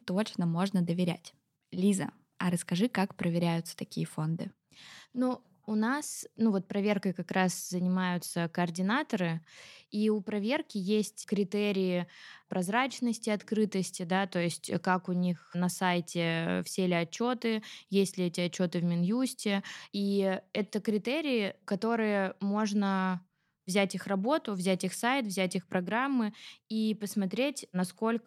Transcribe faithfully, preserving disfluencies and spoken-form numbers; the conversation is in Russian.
точно можно доверять. Лиза, а расскажи, как проверяются такие фонды? Ну, у нас, ну вот проверкой как раз занимаются координаторы, и у проверки есть критерии прозрачности, открытости, да, то есть как у них на сайте, все ли отчеты, есть ли эти отчеты в Минюсте, и это критерии, которые можно взять их работу, взять их сайт, взять их программы и посмотреть, насколько